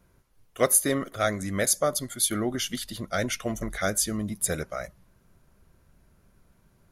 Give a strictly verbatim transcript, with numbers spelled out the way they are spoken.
Trotzdem tragen sie messbar zum physiologisch wichtigen Einstrom von Calcium in die Zelle bei.